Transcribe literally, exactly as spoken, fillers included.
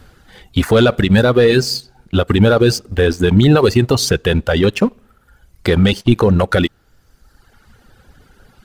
Y fue la primera vez, la primera vez desde mil novecientos setenta y ocho que México no calificó.